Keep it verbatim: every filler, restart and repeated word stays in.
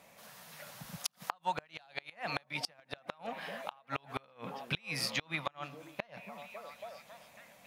अब वो घड़ी आ गई है, मैं पीछे हट जाता हूँ। आप लोग प्लीज जो भी वन ऑन